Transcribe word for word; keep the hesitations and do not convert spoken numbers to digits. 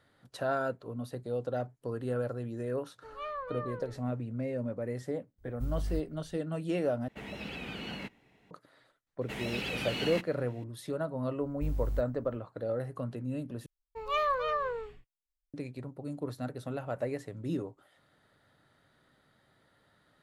Chat o no sé qué otra podría haber de videos. Creo que hay otra que se llama Vimeo, me parece, pero no se, no se, no llegan a porque, o sea, creo que revoluciona con algo muy importante para los creadores de contenido, inclusive gente que quiere un poco incursionar, que son las batallas en vivo.